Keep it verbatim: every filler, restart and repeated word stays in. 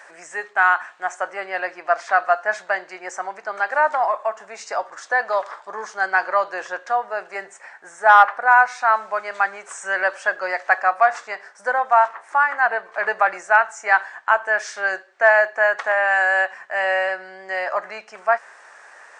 Wizyta na stadionie Legii Warszawa też będzie niesamowitą nagrodą. O, oczywiście oprócz tego różne nagrody rzeczowe, więc zapraszam, bo nie ma nic lepszego jak taka właśnie zdrowa, fajna ry rywalizacja, a też te, te, te e, orliki właśnie